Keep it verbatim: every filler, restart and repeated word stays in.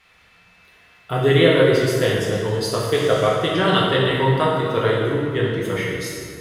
Aderì alla Resistenza e come staffetta partigiana tenne contatti tra i gruppi antifascisti.